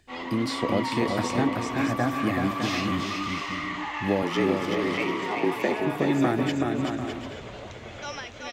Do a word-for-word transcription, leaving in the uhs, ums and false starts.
این سوال که اصلا اصلا هدف یعنی چی؟ واژه فکر می‌کنید معنیش معنیش